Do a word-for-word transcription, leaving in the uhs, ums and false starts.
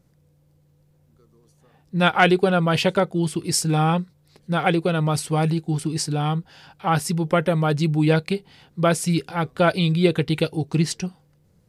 na alikuwa na mashaka kuhusu islam na alikuwa na maswali kuhusu islam. Asipopata majibu yake basi akaingia katika ukristo.